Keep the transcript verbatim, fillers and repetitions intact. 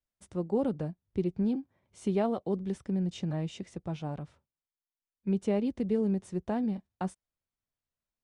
города, перед ним сияло отблесками начинающихся пожаров. Метеориты белыми цветами